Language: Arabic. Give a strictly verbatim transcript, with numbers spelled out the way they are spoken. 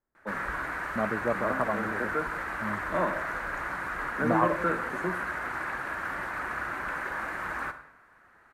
ما بالظبط طبعا اه لازم تشوف